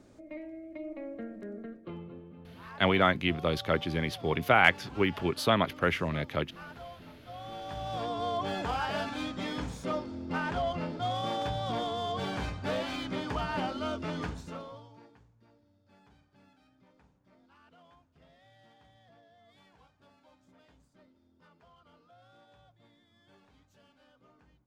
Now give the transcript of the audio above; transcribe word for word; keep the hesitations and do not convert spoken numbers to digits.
And we don't give those coaches any support. In fact, we put so much pressure on our coaches.